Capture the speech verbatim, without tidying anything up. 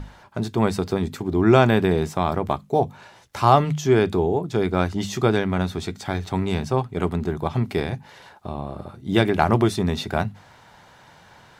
한 주 동안 있었던 유튜브 논란에 대해서 알아봤고 다음 주에도 저희가 이슈가 될 만한 소식 잘 정리해서 여러분들과 함께 어, 이야기를 나눠볼 수 있는 시간